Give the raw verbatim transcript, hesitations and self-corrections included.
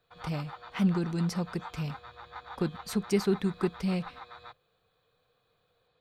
한 그룹은 저 끝에, 곧 속죄소 두 끝에